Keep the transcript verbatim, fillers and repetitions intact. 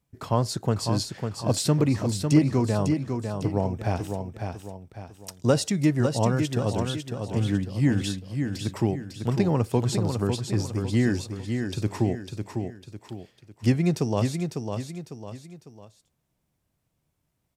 consequences, consequences of somebody who of somebody did, go down, did go down the wrong path. The wrong path. Lest you give your Lest honors, you give your to, honors others to others and your years, years to the cruel. To the One thing I want to focus on this verse is the years, the years to the cruel, to the cruel, to the cruel. Giving into lust, giving into lust, giving into lust, giving into lust.